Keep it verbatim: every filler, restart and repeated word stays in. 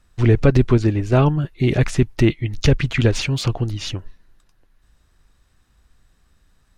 ne voulait pas déposer les armes et accepter une capitulation sans condition.